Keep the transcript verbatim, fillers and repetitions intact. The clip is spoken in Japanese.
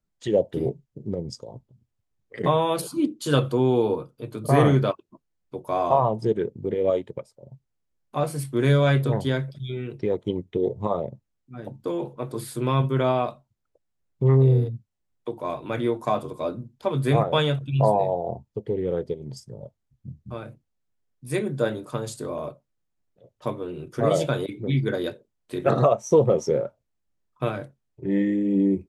ちだと何ですか？ああ、スイッチだと、えっと、ゼはい。ルダとか、ああ、ゼル、ブレワイとかですか？アーセスブレワイとうん。ティアキン、ティアキンと、はい。はい、と、あとスマブラ、うえーん。とか、マリオカートとか、多分全はい。般やってあますね。あ、一通りやられてるんですね。はい。ゼルダに関しては、多分、プレイはい。時間えぐうん。いぐらいやってる。ああ、そうなんですよ。はい。ええ